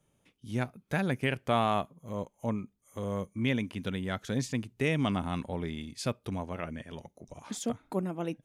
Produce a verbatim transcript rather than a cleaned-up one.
Ja tällä kertaa on ö, mielenkiintoinen jakso. Ensinnäkin teemanahan oli sattumanvarainen elokuva. Sokkona valittiin